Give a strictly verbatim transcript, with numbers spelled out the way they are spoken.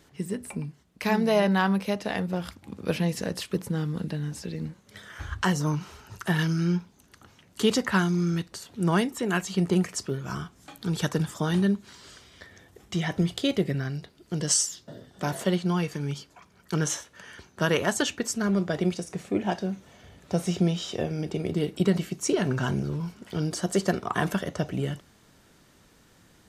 hier sitzen. Kam der Name Käthe einfach wahrscheinlich so als Spitzname und dann hast du den... Also, ähm, Käthe kam mit neunzehn, als ich in Dinkelsbühl war. Und ich hatte eine Freundin, die hat mich Käthe genannt. Und das war völlig neu für mich. Und das war der erste Spitzname, bei dem ich das Gefühl hatte, dass ich mich äh, mit dem identifizieren kann. So. Und es hat sich dann einfach etabliert.